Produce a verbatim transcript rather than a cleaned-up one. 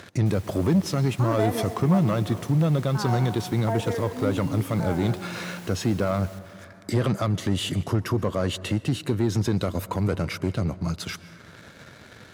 in der Provinz, sage ich mal, verkümmern. Nein, sie tun da eine ganze Menge. Deswegen habe ich das auch gleich am Anfang erwähnt, dass sie da ehrenamtlich im Kulturbereich tätig gewesen sind. Darauf kommen wir dann später noch mal zu sprechen.